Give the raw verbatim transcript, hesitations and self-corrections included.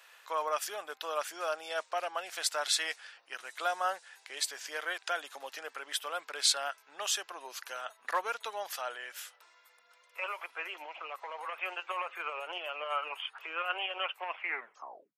colaboración de toda la ciudadanía para manifestarse y reclaman que este cierre, tal y como tiene previsto la empresa, no se produzca. Roberto González. Es lo que pedimos, la colaboración de toda la ciudadanía. La, la ciudadanía no es consciente.